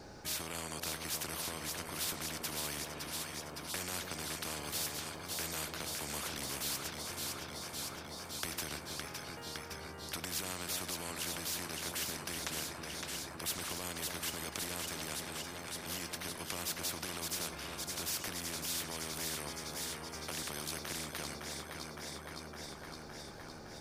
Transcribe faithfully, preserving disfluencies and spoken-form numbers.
Sono takih strahovih na koji su bili tvoji, enaka negotovost, enaka pomahljivost. Peter, tudi zame so dovolj že besede kakšne dekle, posmehovanje kakšnega prijatelja, jedke opaske sodelavca, da skrijem svojo vero ali pa jo zakrinkam.